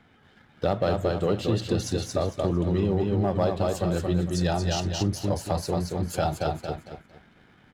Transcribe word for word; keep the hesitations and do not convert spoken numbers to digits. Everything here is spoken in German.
Dabei wird deutlich, dass sich Bartolomeo immer weiter von der venezianischen Kunstauffassung entfernt hatte.